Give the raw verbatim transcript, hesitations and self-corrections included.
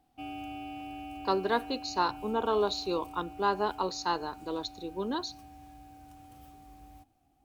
Caldrà fixar una relació amplada-alçada de les tribunes.